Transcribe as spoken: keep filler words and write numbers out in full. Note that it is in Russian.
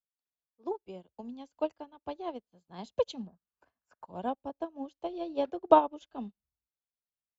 Лупер, у меня сколько она появится, знаешь почему? Скоро, потому что я еду к бабушкам.